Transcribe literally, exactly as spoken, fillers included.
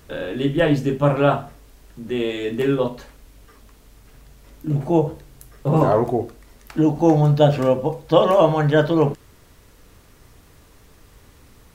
eh, li viais de parlar de, del lot. Lucò. Oh. Ah, Lucò. Lucò montato, lo, todo lo ha mangiato lo